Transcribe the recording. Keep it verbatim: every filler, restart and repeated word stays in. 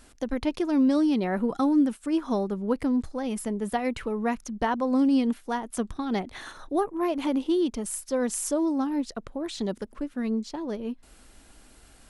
The particular millionaire who owned the freehold of Wickham Place and desired to erect Babylonian flats upon it, what right had he to stir so large a portion of the quivering jelly?